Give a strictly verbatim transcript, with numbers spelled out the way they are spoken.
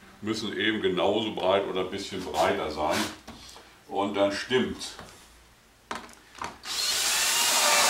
müssen eben genauso breit oder ein bisschen breiter sein. Und dann stimmt.